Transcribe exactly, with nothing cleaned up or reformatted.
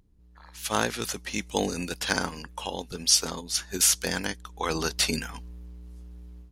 Five of the people in the town call themselves Hispanic or Latino.